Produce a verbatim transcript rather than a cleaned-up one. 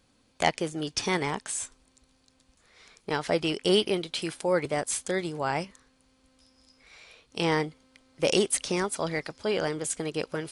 That gives me ten x. Now if I do eight into two hundred forty, that's thirty y. And the eights cancel here completely. I'm just going to get one